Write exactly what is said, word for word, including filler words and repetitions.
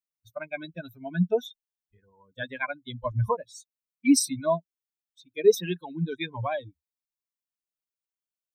pues, francamente en estos momentos, pero ya llegarán tiempos mejores. Y si no, si queréis seguir con Windows diez Mobile